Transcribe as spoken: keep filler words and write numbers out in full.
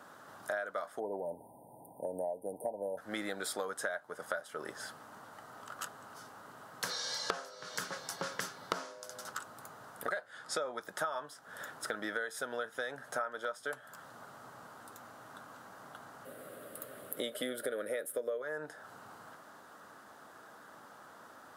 at about four to one. And uh, again, kind of a medium to slow attack with a fast release. Okay, so with the toms, it's going to be a very similar thing. Time adjuster. E Q is going to enhance the low end.